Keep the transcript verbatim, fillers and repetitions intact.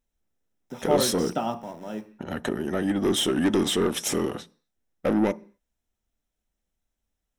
hard like, stop on. Like, yeah, cause you know you deserve you deserve to everyone.